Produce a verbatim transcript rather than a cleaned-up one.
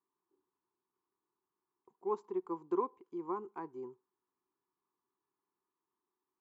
Костриков дробь Иван один.